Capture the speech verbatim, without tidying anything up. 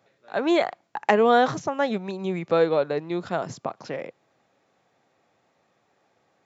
I mean I don't know cause sometime you meet new people you got the new kind of sparks right